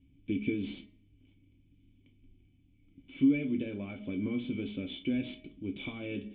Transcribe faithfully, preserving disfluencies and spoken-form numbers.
because through everyday life, like most of us are stressed, we're tired,